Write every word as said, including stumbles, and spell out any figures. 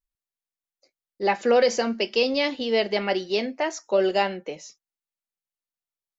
Las flores son pequeñas y verde amarillentas, colgantes.